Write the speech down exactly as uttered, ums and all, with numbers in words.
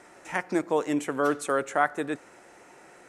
technical introverts are attracted to